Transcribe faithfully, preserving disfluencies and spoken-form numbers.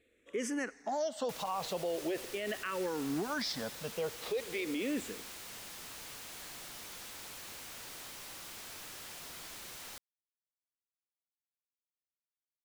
Isn't it also possible within our worship that there could be music?